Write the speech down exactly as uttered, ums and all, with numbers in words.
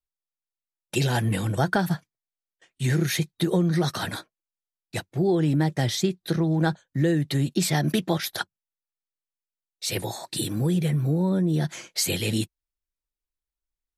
Tilanne on vakava. Jyrsitty on lakana. Ja puolimätä sitruuna löytyi isän piposta. Se vohkii muiden muonia, se levittää